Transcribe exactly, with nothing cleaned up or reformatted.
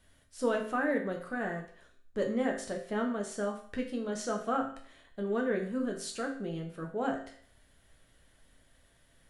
So I fired my crag, but next I found myself picking myself up and wondering who had struck me and for what.